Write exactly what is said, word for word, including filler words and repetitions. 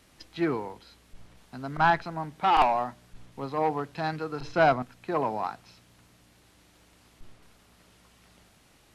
joules, and the maximum power was over ten to the seventh kilowatts.